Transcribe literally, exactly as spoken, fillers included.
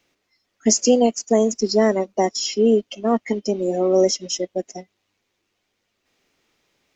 Christina explains to Janet that she cannot continue her relationship with him.